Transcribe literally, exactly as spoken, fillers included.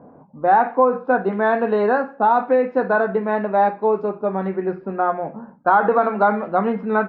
వ్యాకోచిత demand లేదా సాపేక్ష ధర డిమాండ్ వ్యాకోచోత్సం అని పిలుస్తున్నాము. థర్డ్ మనం గమనించిన